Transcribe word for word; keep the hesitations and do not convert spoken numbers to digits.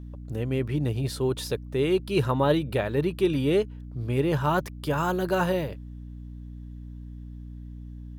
अपने में भी नहीं सोच सकते कि हमारी गैलरी के लिए मेरे हाथ क्या लगा है।